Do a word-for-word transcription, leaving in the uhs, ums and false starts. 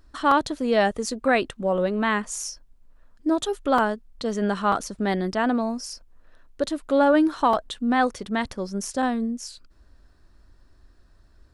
The heart of the earth is a great wallowing mass, not of blood, as in the hearts of men and animals, but of glowing hot melted metals and stones.